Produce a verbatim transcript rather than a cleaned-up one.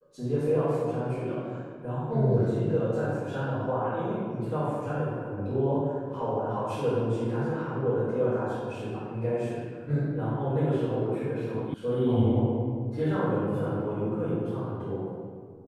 直接飞到釜山去的。然后我嗯记得在釜山的话，因为你知道釜山有很多好玩好吃的东西，它是韩国的第二大城市吧，应该是。嗯，然后那个时候我去的时候，所以哦，街上人不是很多，游客也不算很多。